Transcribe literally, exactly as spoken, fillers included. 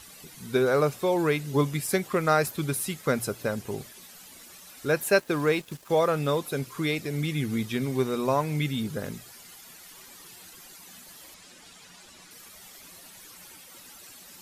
The L F O rate will be synchronized to the sequencer tempo. Let's set the rate to quarter notes and create a MIDI region with a long MIDI event.